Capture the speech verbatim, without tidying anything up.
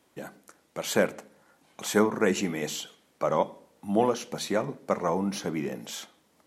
Per cert, el seu règim és, però, molt especial per raons evidents.